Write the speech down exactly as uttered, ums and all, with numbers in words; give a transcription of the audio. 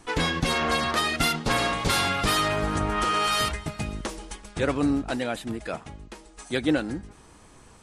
여러분 안녕하십니까? 여기는